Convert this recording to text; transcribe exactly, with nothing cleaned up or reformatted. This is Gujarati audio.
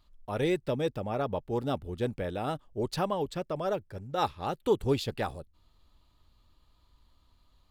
અરે, તમે તમારા બપોરના ભોજન પહેલાં ઓછામાં ઓછા તમારા ગંદા હાથ તો ધોઈ શક્યા હોત.